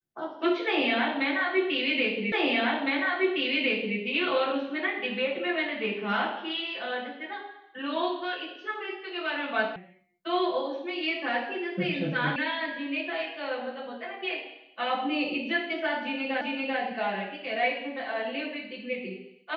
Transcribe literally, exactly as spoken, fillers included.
अब कुछ नहीं यार, मैं ना अभी टीवी देख रही नहीं यार मैं ना अभी टीवी देख रही थी, और उसमें ना डिबेट में मैंने देखा कि अ, जैसे ना लोग इंसानियत के बारे में बात करें। तो उसमें ये था कि जैसे अच्छा अच्छा। इंसान ना जीने का एक अ, मतलब होता है ना कि अपनी इज्जत के साथ जीने का जीने का अधिकार है, ठीक है, right to live with dignity.